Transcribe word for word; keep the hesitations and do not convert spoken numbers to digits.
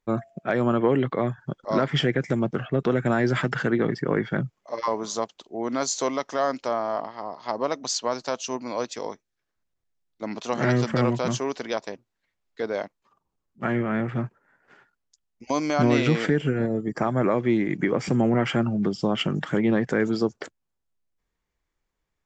اه ايوه، ما انا بقول لك اه. لا، اه. في شركات لما تروح لها تقول لك انا عايزه حد خريج اي تي اي، فاهم. اه بالظبط، وناس تقول لك لا انت ه- هقبلك بس بعد تلات شهور من اي تي اي، لما تروح هناك ايوه تتدرب فاهمك تلات اه. شهور وترجع تاني كده يعني. ايوه ايوه فاهم. المهم هو الجوب يعني. فير آه، بيتعمل اه بي... بيبقى اصلا معمول عشانهم بالظبط، عشان خريجين اي تي اي بالظبط.